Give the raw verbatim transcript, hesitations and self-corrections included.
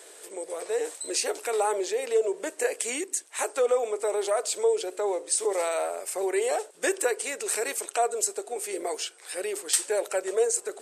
الموضوع هذا مش يبقى العام الجاي، لأنه بالتأكيد حتى لو ما تراجعتش موجة توا بصورة فورية، بالتأكيد الخريف القادم ستكون فيه موجة، الخريف والشتاء القادمين ستكون